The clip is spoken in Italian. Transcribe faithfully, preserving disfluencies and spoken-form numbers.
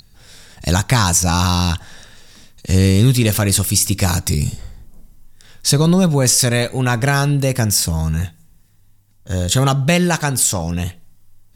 è la casa, è inutile fare i sofisticati. Secondo me può essere una grande canzone, eh, cioè una bella canzone.